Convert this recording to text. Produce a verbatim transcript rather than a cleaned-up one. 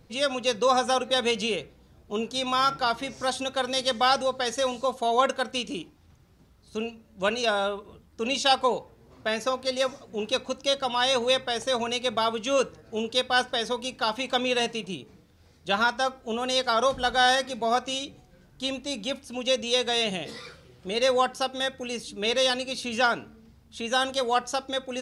मुझे दो हज़ार रुपया भेजिए। उनकी माँ काफ़ी प्रश्न करने के बाद वो पैसे उनको फॉरवर्ड करती थी। सुन वनी तुनिशा को पैसों के लिए उनके खुद के कमाए हुए पैसे होने के बावजूद उनके पास पैसों की काफ़ी कमी रहती थी। जहाँ तक उन्होंने एक आरोप लगाया है कि बहुत ही कीमती गिफ्ट्स मुझे दिए गए हैं। मेरे व्हाट्सएप में पुलिस मेरे यानी कि शीजान शीजान के व्हाट्सएप में पुलिस